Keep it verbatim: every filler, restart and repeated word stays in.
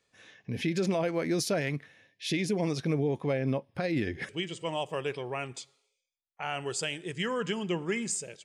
And if she doesn't like what you're saying, she's the one that's going to walk away and not pay you. We've just gone off our little rant and we're saying, if you're doing the reset,